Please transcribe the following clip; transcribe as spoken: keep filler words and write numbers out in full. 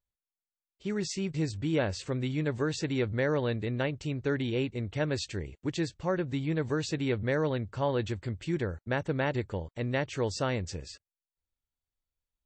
He received his B S from the University of Maryland in nineteen thirty-eight in chemistry, which is part of the University of Maryland College of Computer, Mathematical, and Natural Sciences.